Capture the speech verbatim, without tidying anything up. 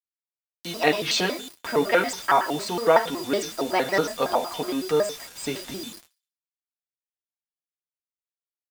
In addition, programs are also run to raise awareness about computer safety.